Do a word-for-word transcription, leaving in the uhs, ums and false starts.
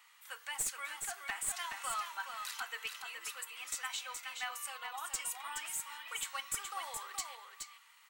For Best Group and Best Album. Other big news was the International Female Solo Artist Prize, which went to Lorde.